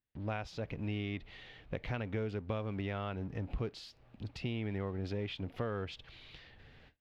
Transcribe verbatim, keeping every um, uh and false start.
last second need that kind of goes above and beyond and, and puts the team and the organization first.